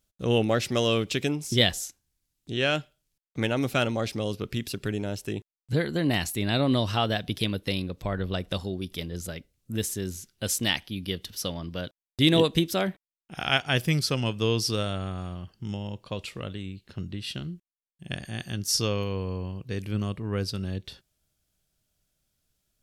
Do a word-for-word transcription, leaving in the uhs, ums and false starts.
The little marshmallow chickens? Yes. Yeah. I mean, I'm a fan of marshmallows, but Peeps are pretty nasty. They're they're nasty, and I don't know how that became a thing, a part of like the whole weekend is like, this is a snack you give to someone. But do you know yeah. what Peeps are? I, I think some of those are more culturally conditioned, and so they do not resonate